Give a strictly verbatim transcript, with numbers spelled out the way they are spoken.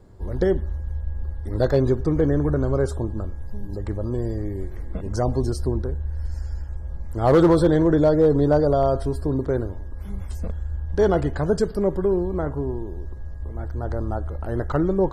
అంటే ఇందాక ఆయన చెప్తుంటే నేను కూడా నెమరేసుకుంటున్నాను. లైక్ ఇవన్నీ ఎగ్జాంపుల్స్ ఇస్తూ ఉంటే ఆ రోజు బహుశా నేను కూడా ఇలాగే మీలాగే అలా చూస్తూ ఉండిపోయాను. అంటే నాకు ఈ కథ చెప్తున్నప్పుడు నాకు నాకు నాకు నాకు ఆయన కళ్ళల్లో ఒక